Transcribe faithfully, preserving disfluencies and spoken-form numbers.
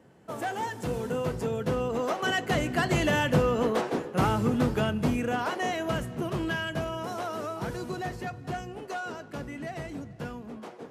రాహుల్ గాంధీ రానే వస్తున్నాడు, అడుగుల శబ్దంగా కదిలే యుద్ధం.